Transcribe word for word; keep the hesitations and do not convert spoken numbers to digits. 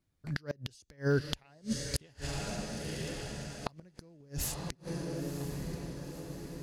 dread, despair time. Yeah. I'm going to go with